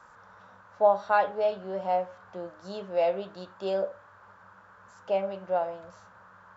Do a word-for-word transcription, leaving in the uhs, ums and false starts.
for hardware you have to give very detailed schematic drawings